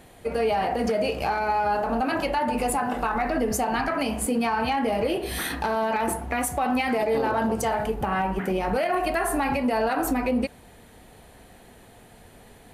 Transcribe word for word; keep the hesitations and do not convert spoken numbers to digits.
Gitu ya, itu jadi teman-teman uh, kita di kesan pertama itu udah bisa nangkep nih sinyalnya dari uh, res responnya dari lawan bicara kita gitu ya. Bolehlah kita semakin dalam, semakin